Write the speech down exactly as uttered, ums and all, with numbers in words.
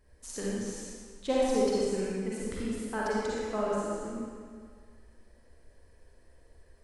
Since Jesuitism is a piece added to Catholicism,